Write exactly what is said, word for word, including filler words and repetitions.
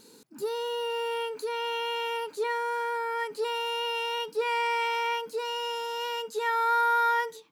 キーキーキューキーキーキーキュー